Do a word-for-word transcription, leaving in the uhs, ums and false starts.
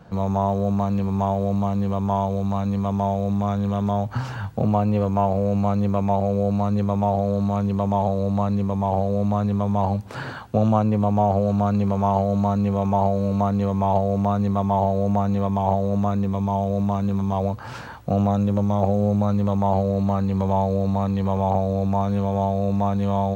Mama woman ni mama woman ni mama woman ni mama woman ni mama woman ni mama woman ni mama woman ni mama woman ni mama woman ni mama woman ni mama woman ni mama woman ni mama woman ni mama woman ni mama woman ni mama woman ni mama woman ni mama woman ni mama woman ni mama woman ni mama woman ni mama woman ni mama woman ni mama woman ni mama